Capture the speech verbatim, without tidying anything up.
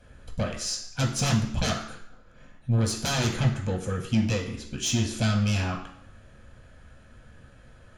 place outside the park and was fairly comfortable for a few days, but she has found me out.